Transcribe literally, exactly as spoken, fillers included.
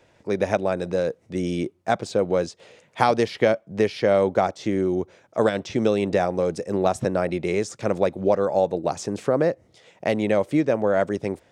The headline of the the episode was how this sh- this show got to around two million downloads in less than ninety days. Kind of like, what are all the lessons from it? And, you know, a few of them were everything